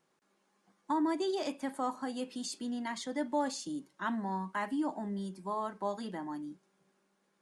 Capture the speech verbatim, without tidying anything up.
آماده اتفاقهای پیشبینی نشده باشید اما قوی و امیدوار باقی بمانید.